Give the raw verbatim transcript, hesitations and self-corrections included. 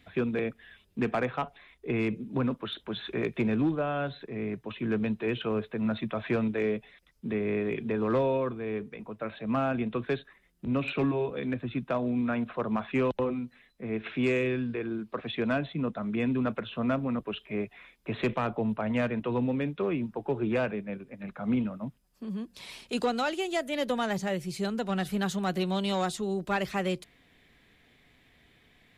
de, de pareja, eh, bueno, pues, pues eh, tiene dudas, eh, posiblemente eso esté en una situación de, de, de dolor, de encontrarse mal, y entonces no solo necesita una información eh, fiel del profesional, sino también de una persona, bueno, pues que, que sepa acompañar en todo momento y un poco guiar en el, en el camino, ¿no? Uh-huh. Y cuando alguien ya tiene tomada esa decisión de poner fin a su matrimonio o a su pareja de